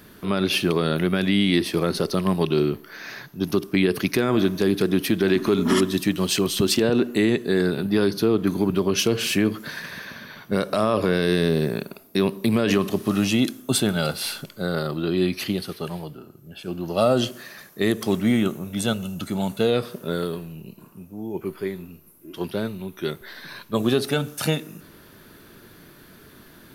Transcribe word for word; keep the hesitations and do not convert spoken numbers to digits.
Mal sur le Mali et sur un certain nombre de, de d'autres pays africains. Vous êtes directeur d'études à l'école de hautes études en sciences sociales et euh, directeur du groupe de recherche sur euh, art et, et images et anthropologie au C N R S. Euh, vous avez écrit un certain nombre de, bien sûr, d'ouvrages et produit une dizaine de documentaires, euh, vous à peu près une trentaine. Donc, euh, donc vous êtes quand même très